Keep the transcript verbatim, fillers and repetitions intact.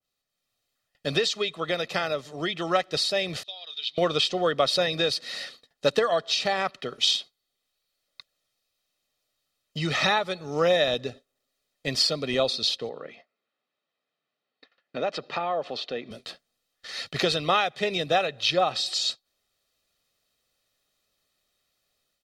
And this week we're going to kind of redirect the same thought of there's more to the story by saying this, that there are chapters you haven't read in somebody else's story. Now that's a powerful statement, because in my opinion that adjusts